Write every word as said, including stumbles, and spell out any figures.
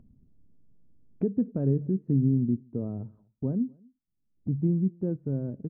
¿Qué te parece si yo invito a Juan y tú invitas a